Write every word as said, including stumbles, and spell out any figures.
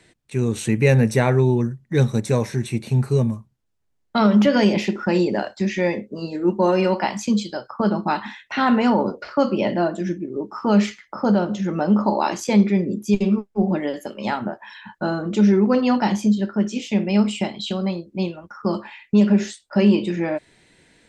就随便的加入任何教室去听课吗？嗯，这个也是可以的。就是你如果有感兴趣的课的话，它没有特别的，就是比如课时课的，就是门口啊，限制你进入或者怎么样的。嗯，就是如果你有感兴趣的课，即使没有选修那那一门课，你也可以可以就是